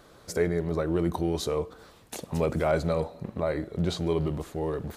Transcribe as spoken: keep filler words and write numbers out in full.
Stadium is like really cool, so I'm gonna let the guys know like just a little bit before. before